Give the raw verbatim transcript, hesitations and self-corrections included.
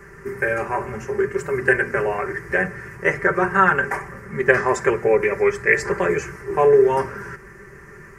ja hahmon sovitusta, miten ne pelaa yhteen. Ehkä vähän, miten Haskell-koodia voisi testata, jos haluaa.